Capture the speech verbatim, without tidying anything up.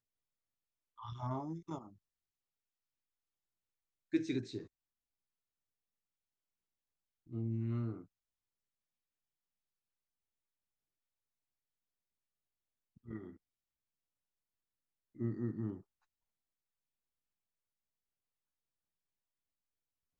아, 그치, 그치. 음, 음, 음, 음, 음.